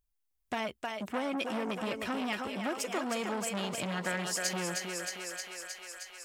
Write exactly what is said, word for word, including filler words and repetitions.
But, but when you're looking at cognac, what do the labels mean in regards to